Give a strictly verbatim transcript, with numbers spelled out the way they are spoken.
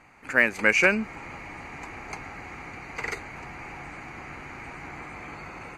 transmission.